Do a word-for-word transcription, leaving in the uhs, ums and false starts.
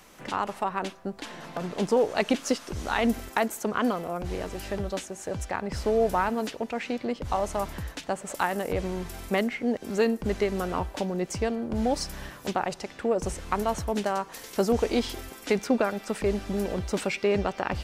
gerade vorhanden. Und, und so ergibt sich ein, eins zum anderen irgendwie. Also ich finde, das ist jetzt gar nicht so wahnsinnig unterschiedlich, außer dass es eine eben Menschen sind, mit denen man auch kommunizieren muss. Und bei Architektur ist es andersrum. Da versuche ich, den Zugang zu finden und zu verstehen, was der Architekt